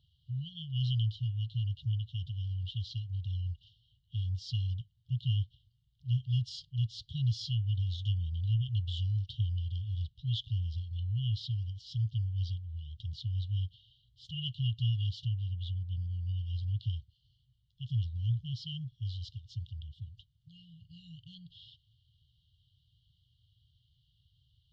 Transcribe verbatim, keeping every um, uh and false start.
really wasn't until we kind of communicated together and he sat me down and said, okay, let, let's let's kind of see what he's doing. And I went and observed him at, a, at his press conference, and I really saw that something wasn't right. And so as we started connecting and I started absorbing more and more, realizing, okay, nothing's wrong with my son, he's just got something different. Yeah, yeah, and